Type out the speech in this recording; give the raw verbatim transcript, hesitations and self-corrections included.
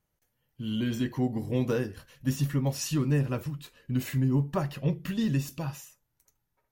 Les échos grondèrent, des sifflements sillonnèrent la voûte, une fumée opaque emplit l'espace.